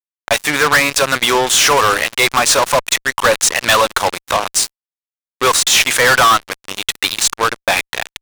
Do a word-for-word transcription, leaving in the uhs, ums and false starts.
I threw the reins on the mule's shoulder and gave myself up to regrets and melancholy thoughts, whilst she fared on with me to the eastward of Baghdad.